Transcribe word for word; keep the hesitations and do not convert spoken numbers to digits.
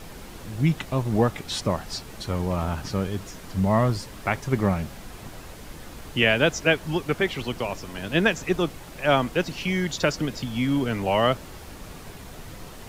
week of work starts. So uh, so it's tomorrow's back to the grind. Yeah, that's that. Look, the pictures looked awesome, man, and that's it. Look, um, that's a huge testament to you and Laura.